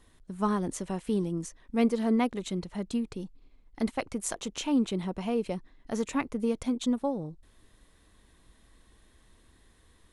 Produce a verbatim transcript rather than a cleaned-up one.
The violence of her feelings rendered her negligent of her duty, and effected such a change in her behaviour as attracted the attention of all.